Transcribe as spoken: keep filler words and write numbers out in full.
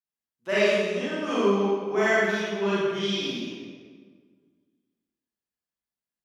They knew where he would be.